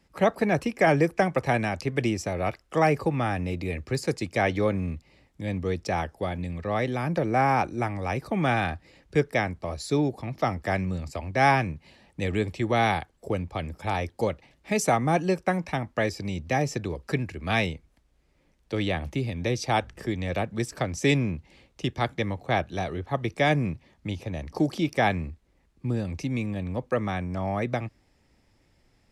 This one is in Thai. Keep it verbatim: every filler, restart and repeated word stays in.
ครับขณะที่การเลือกตั้งประธานาธิบดีสหรัฐใกล้เข้ามาในเดือนพฤศจิกายนเงินบริจาคกว่าหนึ่งร้อยล้านดอลลาร์หลั่งไหลเข้ามาเพื่อการต่อสู้ของฝั่งการเมืองสองด้านในเรื่องที่ว่าควรผ่อนคลายกฎให้สามารถเลือกตั้งทางไปรษณีย์ได้สะดวกขึ้นหรือไม่ตัวอย่างที่เห็นได้ชัดคือในรัฐวิสคอนซินที่พรรคเดโมแครตและรีพับลิกันมีคะแนนคู่ขี้กันเมืองที่มีเงินงบประมาณน้อยบาง